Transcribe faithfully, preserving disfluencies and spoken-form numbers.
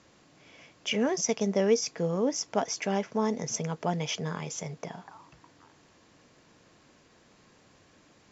Jurong Secondary School Sports Drive one and Singapore National Eye Centre